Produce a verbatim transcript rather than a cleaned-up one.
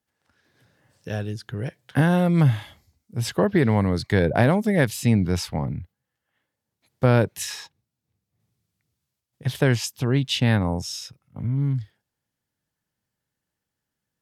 That is correct. Um, the Scorpion one was good. I don't think I've seen this one. But if there's three channels... Um,